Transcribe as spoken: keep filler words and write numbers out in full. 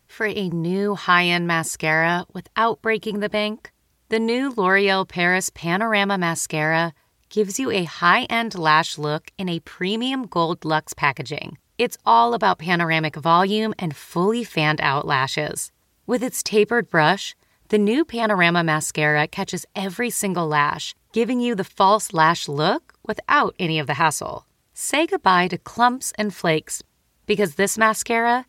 For a new high-end mascara without breaking the bank, the new L'Oreal Paris Panorama Mascara gives you a high-end lash look in a premium gold luxe packaging. It's all about panoramic volume and fully fanned-out lashes. With its tapered brush, the new Panorama Mascara catches every single lash, giving you the false lash look without any of the hassle. Say goodbye to clumps and flakes, because this mascara